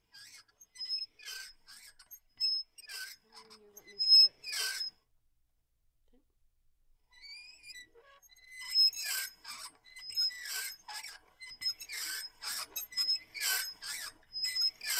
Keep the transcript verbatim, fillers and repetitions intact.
And then you let me start. Okay.